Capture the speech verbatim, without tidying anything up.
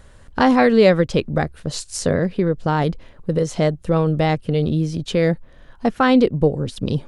"I hardly ever take breakfast, sir," he replied, with his head thrown back in an easy chair. "I find it bores me."